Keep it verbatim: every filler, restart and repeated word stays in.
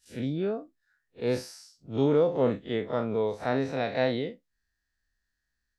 frío, es duro porque cuando sales a la calle